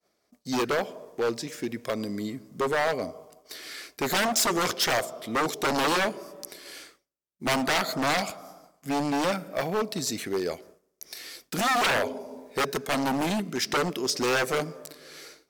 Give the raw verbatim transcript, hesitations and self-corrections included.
Jeder wollte sich für die Pandemie bewahren. Die ganze Wirtschaft lugte näher. Man dachte nach, wie näher erholt die sich wieder. Drei Jahre hätte die Pandemie bestimmt aus Leben